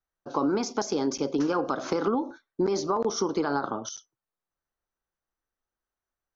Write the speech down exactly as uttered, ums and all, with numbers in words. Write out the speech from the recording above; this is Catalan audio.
Com més paciència tingueu per fer-lo, més bo us sortirà l'arròs.